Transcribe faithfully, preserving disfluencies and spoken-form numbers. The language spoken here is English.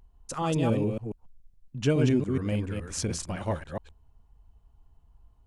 I know Joe the remainder assists my heart.